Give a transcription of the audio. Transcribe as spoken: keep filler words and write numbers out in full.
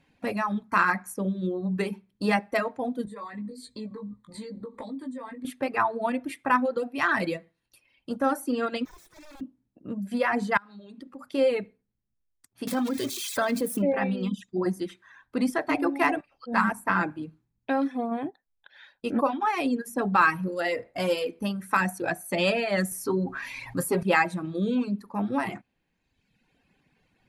pegar um táxi ou um Uber, ir até o ponto de ônibus e do, de, do ponto de ônibus pegar um ônibus para a rodoviária. Então, assim, eu nem consigo viajar muito porque fica muito distante, assim, para mim as coisas. Por isso até que eu quero me mudar, sabe? Uhum. E como é aí no seu bairro? É, é, tem fácil acesso? Você viaja muito? Como é?